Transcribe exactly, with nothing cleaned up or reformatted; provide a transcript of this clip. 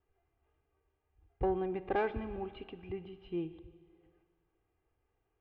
полнометражные мультики для детей